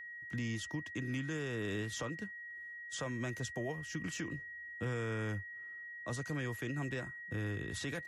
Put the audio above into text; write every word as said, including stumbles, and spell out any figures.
blive skudt en lille sonde, som man kan spore cykeltyven. Øh, og så kan man jo finde ham der. Øh, sikkert